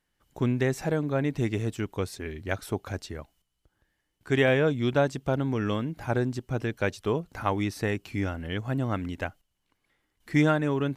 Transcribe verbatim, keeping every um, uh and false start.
군대 사령관이 되게 해줄 것을 약속하지요. 그리하여 유다 지파는 물론 다른 지파들까지도 다윗의 귀환을 환영합니다. 귀환에 오른